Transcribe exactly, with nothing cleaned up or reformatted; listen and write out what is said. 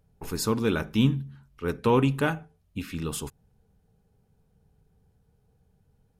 Profesor de latín, retórica y filosofía.